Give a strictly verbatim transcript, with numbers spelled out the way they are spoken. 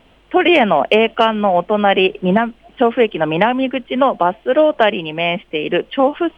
トリエの栄冠のお隣、調布駅の南口のバスロータリーに面している調布